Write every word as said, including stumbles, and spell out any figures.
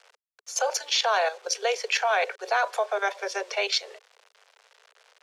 Sultan Shire was later tried without proper representation.